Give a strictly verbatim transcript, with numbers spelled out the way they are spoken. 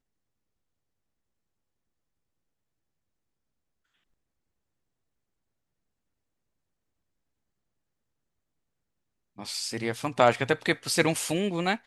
Nossa, seria fantástico. Até porque por ser um fungo, né?